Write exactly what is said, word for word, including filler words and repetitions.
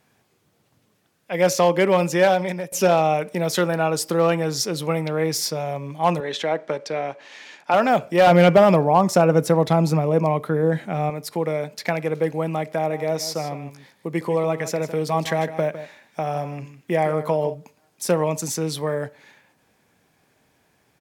I guess all good ones. Yeah. I mean, it's, uh, you know, certainly not as thrilling as, as winning the race um, on the racetrack, but uh, I don't know. Yeah. I mean, I've been on the wrong side of it several times in my late model career. Um, it's cool to, to kind of get a big win like that, I guess. Um, would be cooler, like I said, if it was on track, but um, yeah, I recall several instances where